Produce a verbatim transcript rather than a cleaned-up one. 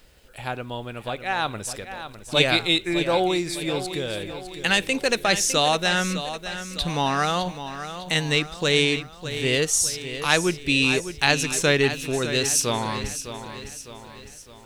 had a moment of like, ah, I'm gonna skip it. Like yeah. it, it, it always feels good. And I think that if I saw them tomorrow and they played this, I would be as excited for this song